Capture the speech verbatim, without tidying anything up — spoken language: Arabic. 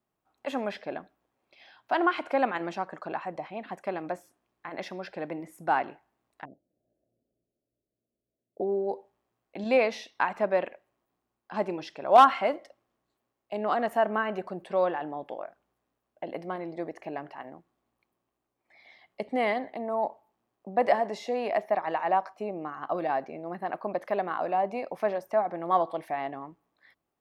إيش المشكلة؟ فأنا ما حتكلم عن مشاكل كل أحد دحين، حتكلم بس عن إيش المشكلة بالنسبة لي أنا، وليش أعتبر هذه مشكلة. واحد، إنه أنا صار ما عندي كنترول على الموضوع، الإدمان اللي دوبي تكلمت عنه. اثنين، إنه بدأ هذا الشيء يأثر على علاقتي مع أولادي، إنه مثلا أكون بتكلم مع أولادي وفجأة استوعب إنه ما بطل في عينهم،